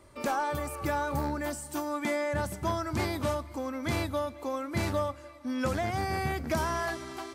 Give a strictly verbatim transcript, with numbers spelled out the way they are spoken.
Tal vez que aún estuvieras conmigo, conmigo, conmigo, lo legal